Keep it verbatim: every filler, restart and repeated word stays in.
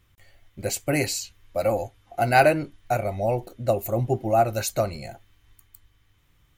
Després, però, anaren a remolc del Front Popular d'Estònia.